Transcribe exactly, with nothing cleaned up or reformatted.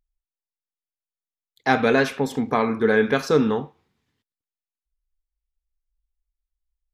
Ah bah là, je pense qu'on parle de la même personne, non?